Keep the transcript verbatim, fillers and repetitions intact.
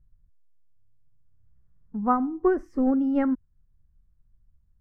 வம்பு சூனியம்.